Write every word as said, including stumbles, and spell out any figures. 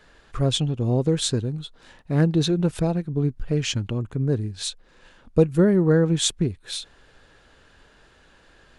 present at all their sittings, and is indefatigably patient on committees, but very rarely speaks.